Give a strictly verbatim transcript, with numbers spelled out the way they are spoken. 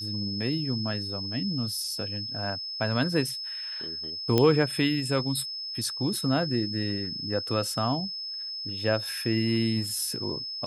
e meio, mais ou menos. A gente, é, mais ou menos isso. Uhum. Tô, já fiz alguns, fiz curso, né, de, de, de atuação. Já fiz